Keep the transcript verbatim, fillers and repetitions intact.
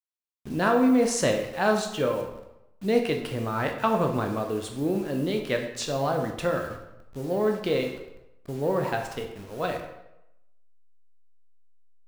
Now we may say, as Job, naked came I out of my mother's womb, and naked shall I return. The Lord gave, the Lord hath taken away.